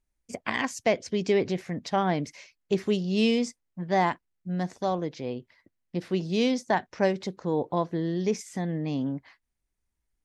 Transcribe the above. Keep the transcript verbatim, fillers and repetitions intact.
aspects we do at different times, if we use that mythology, if we use that protocol of listening